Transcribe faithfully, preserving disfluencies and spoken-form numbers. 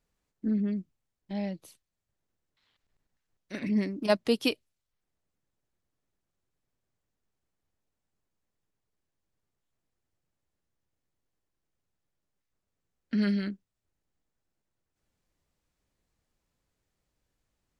Hı hı. Evet. Ya peki. Hı hı.